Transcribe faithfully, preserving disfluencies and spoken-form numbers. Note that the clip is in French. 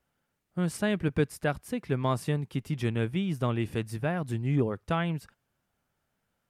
Un simple petit article mentionne Kitty Genovese dans les faits divers du New York Times.